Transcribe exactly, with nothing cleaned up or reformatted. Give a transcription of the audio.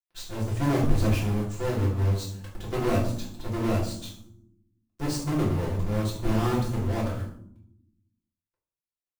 as the funeral procession moved forwardwards to the west, to the west. This other world was beyond the water.